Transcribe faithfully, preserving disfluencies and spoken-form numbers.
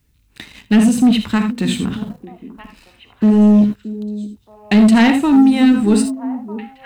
Lass es mich praktisch machen. Ein Teil von mir wusste,